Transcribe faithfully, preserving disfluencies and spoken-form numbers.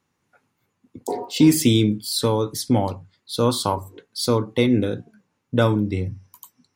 She seemed so small, so soft, so tender, down there.